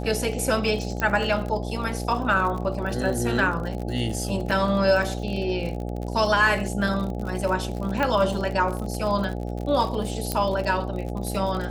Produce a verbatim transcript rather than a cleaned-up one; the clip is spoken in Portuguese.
Porque eu sei que seu ambiente de trabalho ele é um pouquinho mais formal, um pouquinho mais uhum. tradicional, né? Isso. Então, eu acho que colares não, mas eu acho que um relógio legal funciona. Um óculos de sol legal também funciona.